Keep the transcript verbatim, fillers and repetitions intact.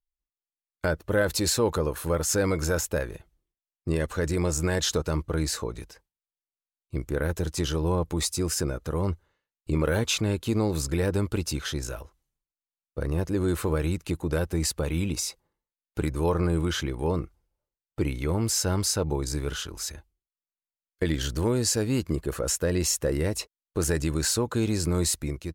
Отправьте соколов в Арсемы к заставе. Необходимо знать, что там происходит». Император тяжело опустился на трон и мрачно окинул взглядом притихший зал. Понятливые фаворитки куда-то испарились, придворные вышли вон, прием сам собой завершился. Лишь двое советников остались стоять позади высокой резной спинки